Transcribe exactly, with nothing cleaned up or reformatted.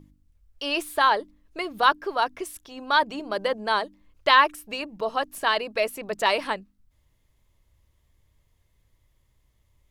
ਇਸ ਸਾਲ ਮੈਂ ਵੱਖ ਵੱਖ ਸਕੀਮਾਂ ਦੀ ਮਦਦ ਨਾਲ ਟੈਕਸ ਦੇ ਬਹੁਤ ਸਾਰੇ ਪੈਸੇ ਬਚਾਏ ਹਨ